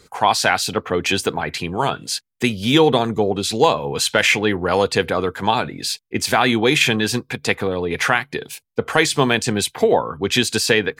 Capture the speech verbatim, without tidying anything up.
cross-asset approaches that my team runs. The yield on gold is low, especially relative to other commodities. Its valuation isn't particularly attractive. The price momentum is poor, which is to say that